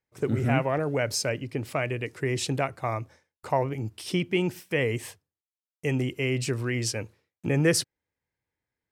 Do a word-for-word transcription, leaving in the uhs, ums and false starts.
that we mm-hmm. have on our website. You can find it at creation dot com, called Keeping Faith in the Age of Reason. And in this